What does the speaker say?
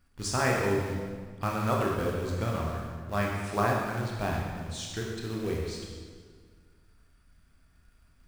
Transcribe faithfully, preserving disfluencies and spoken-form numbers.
Beside Odin, on another bed was Gunnar, lying flat on his back and stripped to the waist.